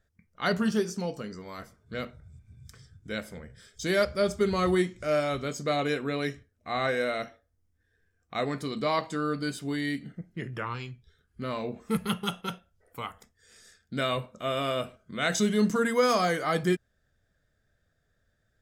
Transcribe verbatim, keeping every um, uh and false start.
I appreciate the small things in life. Yep. Definitely. So, yeah, that's been my week. Uh, that's about it, really. I, uh, I went to the doctor this week. You're dying? No. Fuck. No. Uh, I'm actually doing pretty well. I, I did